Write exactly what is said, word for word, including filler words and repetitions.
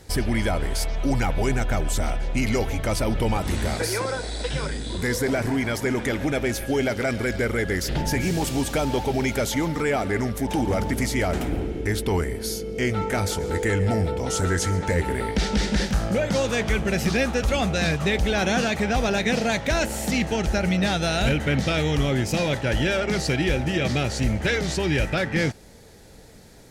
Seguridades, una buena causa y lógicas automáticas. Señoras, señores. Desde las ruinas de lo que alguna vez fue la gran red de redes, seguimos buscando comunicación real en un futuro artificial. Esto es, en caso de que el mundo se desintegre. Luego de que el presidente Trump declarara que daba la guerra casi por terminada, el Pentágono avisaba que ayer sería el día más intenso de ataques